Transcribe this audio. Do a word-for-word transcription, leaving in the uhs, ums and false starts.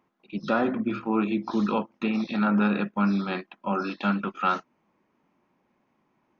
He died before he could obtain another appointment or return to France.